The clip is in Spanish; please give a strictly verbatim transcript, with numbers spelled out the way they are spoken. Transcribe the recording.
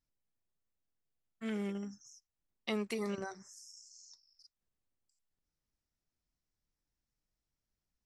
Mm, entiendo.